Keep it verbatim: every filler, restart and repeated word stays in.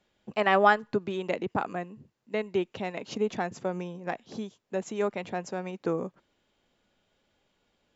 and I want to be in that department, then they can actually transfer me like he the C E O can transfer me to